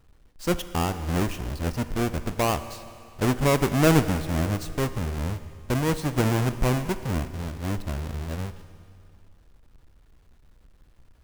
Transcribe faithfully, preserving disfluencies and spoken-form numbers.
Such odd notions as he pulled at the box. I recalled that none of these men had spoken to me, and most of them had fun looking at me in the meantime.